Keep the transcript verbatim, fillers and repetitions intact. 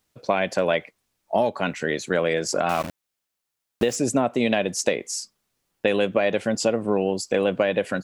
apply to like all countries really is um, this is not the United States. They live by a different set of rules. They live by a different